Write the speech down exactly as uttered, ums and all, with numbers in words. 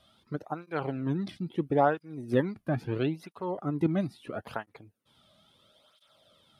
mit anderen Menschen zu bleiben, senkt das Risiko, an Demenz zu erkranken.